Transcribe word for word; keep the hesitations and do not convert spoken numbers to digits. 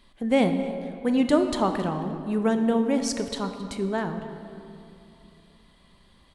And then, when you don't talk at all, you run no risk of talking too loud.